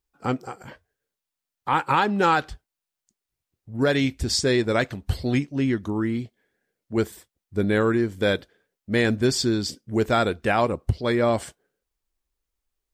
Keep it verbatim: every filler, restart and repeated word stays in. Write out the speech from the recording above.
I'm I, I'm not ready to say that I completely agree with the narrative that, man, this is without a doubt a playoff